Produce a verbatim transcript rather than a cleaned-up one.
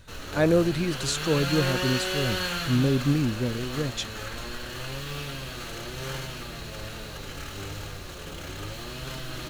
I know that he has destroyed your happiness forever and made me very wretched.